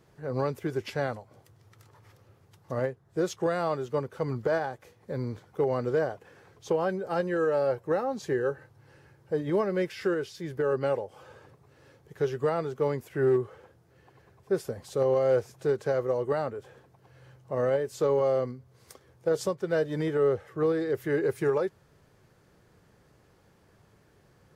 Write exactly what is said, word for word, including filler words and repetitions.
and run through the channel. All right, this ground is going to come back and go onto that. So on, on your uh, grounds here, uh, you want to make sure it sees bare metal, because your ground is going through this thing, so uh, to, to have it all grounded. All right, so um, that's something that you need to really, if you're if you're light